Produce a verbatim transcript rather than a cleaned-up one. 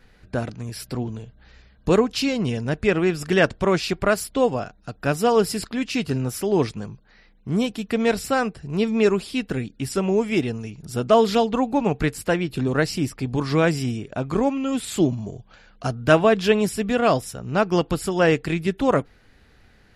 гитарные струны. Поручение, на первый взгляд проще простого, оказалось исключительно сложным. Некий коммерсант, не в меру хитрый и самоуверенный, задолжал другому представителю российской буржуазии огромную сумму. Отдавать же не собирался, нагло посылая кредитора